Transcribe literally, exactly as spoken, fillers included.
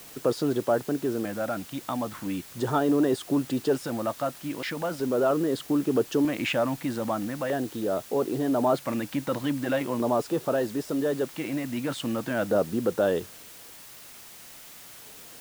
Person department के जिम्मेदारान की आमद हुई, जहां इन्होंने स्कूल टीचर से मुलाकात की और शुबा जिम्मेदार ने स्कूल के बच्चों में इशारों की ज़बान में बयान किया और इन्हें नमाज पढ़ने की तरगीब दिलाई और नमाज के फ़राइज़ भी समझाए, जबकि इन्हें दीगर सुन्नतें आदाब भी बताए।